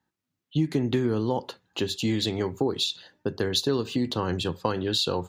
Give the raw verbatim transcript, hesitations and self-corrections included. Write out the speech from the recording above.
You can do a lot just using your voice, but there are still a few times you'll find yourself